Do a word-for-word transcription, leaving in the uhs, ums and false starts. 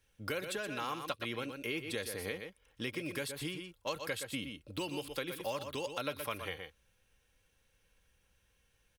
گرچہ نام تقریباً ایک جیسے ہیں لیکن گشتی اور کشتی دو مختلف اور دو الگ فن ہیں۔